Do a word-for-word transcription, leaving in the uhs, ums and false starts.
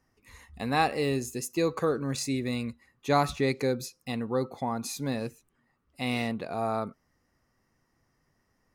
And that is the Steel Curtain receiving Josh Jacobs and Roquan Smith. And uh,